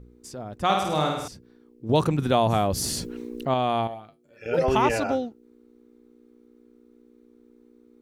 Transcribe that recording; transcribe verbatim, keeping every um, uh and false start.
Uh, Todd Solondz, welcome to the Dollhouse. Uh, possible. Yeah.